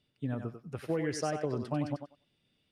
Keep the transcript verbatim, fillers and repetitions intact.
you know, the, the four-year cycles in twenty twenty.